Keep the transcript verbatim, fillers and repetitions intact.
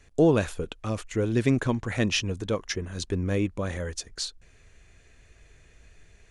all effort after a living comprehension of the doctrine has been made by heretics.